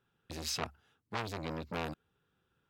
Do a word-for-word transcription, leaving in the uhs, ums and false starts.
varsinkin nyt näin